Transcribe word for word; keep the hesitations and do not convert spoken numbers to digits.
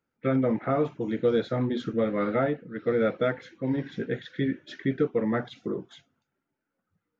Random House publicó The Zombie Survival Guide: Recorded Attacks cómic escrito por Max Brooks.